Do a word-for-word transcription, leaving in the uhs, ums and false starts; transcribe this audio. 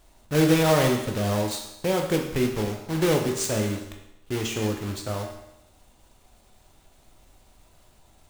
Though they are infidels, they are good people and will be saved, he assured himself.